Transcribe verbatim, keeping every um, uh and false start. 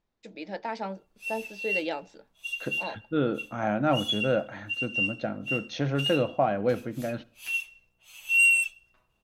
就比他大上三四岁的样子。可可哦，是，哎呀，那我觉得，哎呀，这怎么讲？就其实这个话呀，我也不应该